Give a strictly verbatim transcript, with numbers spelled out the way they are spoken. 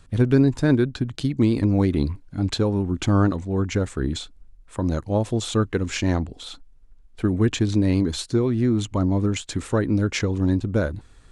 It had been intended to keep me in waiting until the return of Lord Jeffreys from that awful circuit of shambles, through which his name is still used by mothers to frighten their children into bed.